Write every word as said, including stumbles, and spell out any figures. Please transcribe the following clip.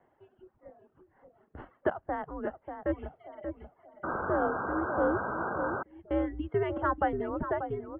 Stop that. Ooh, that's thirty-six. So, really close. And these are going to count by milliseconds.